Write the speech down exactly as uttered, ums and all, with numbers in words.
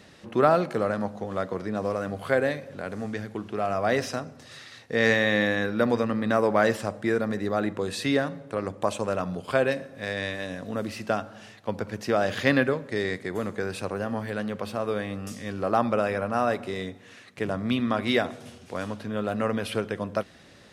Cultural, que lo haremos con la coordinadora de mujeres, le haremos un viaje cultural a Baeza. Eh, le hemos denominado Baeza Piedra Medieval y Poesía, tras los pasos de las mujeres, eh, una visita con perspectiva de género que, que, bueno, que desarrollamos el año pasado en, en la Alhambra de Granada y que, que la misma guía pues hemos tenido la enorme suerte de contar.